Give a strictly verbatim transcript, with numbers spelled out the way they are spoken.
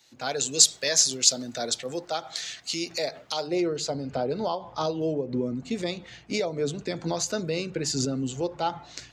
As duas peças orçamentárias para votar, que é a lei orçamentária anual, a LOA do ano que vem, e ao mesmo tempo nós também precisamos votar